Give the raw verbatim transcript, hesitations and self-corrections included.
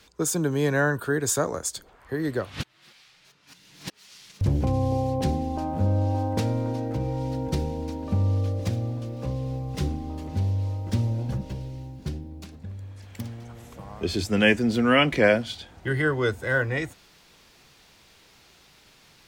Listen to me and Aaron create a set list. Here you go. This is the Nathans and Roncast. You're here with Aaron Nathan.